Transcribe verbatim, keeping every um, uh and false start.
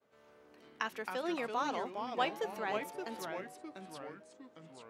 After filling After your filling bottle, your bottle, wipe the threads, wipe the and, threads and threads and threads.